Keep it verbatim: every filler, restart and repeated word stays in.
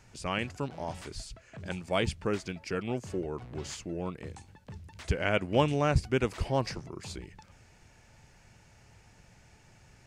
resigned from office, and Vice President General Ford was sworn in. To add one last bit of controversy,